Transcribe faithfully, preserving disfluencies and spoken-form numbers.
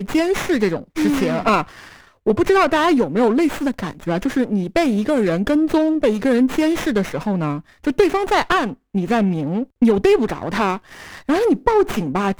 监视这种事情啊。我不知道大家有没有类似的感觉啊，就是你被一个人跟踪，被一个人监视的时候呢，就对方在暗，你在明，你又逮不着他，然后你报警吧，